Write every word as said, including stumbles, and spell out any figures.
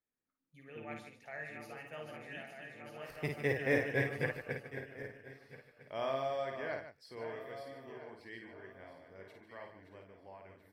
You really watched the entirety of Seinfeld and you're not Uh, yeah. So if I seem a little jaded right now, that should probably lend a lot of